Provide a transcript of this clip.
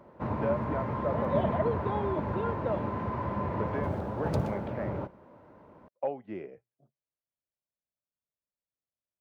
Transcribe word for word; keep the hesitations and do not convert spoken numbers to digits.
Yeah, everything was good though. But then the great one came. Oh yeah.